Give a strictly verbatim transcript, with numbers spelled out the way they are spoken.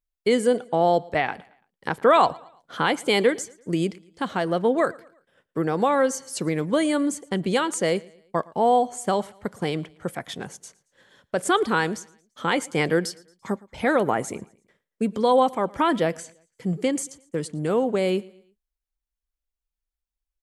isn't all bad. After all, high standards lead to high-level work. Bruno Mars, Serena Williams, and Beyoncé are all self-proclaimed perfectionists. But sometimes, high standards are paralyzing. We blow off our projects convinced there's no way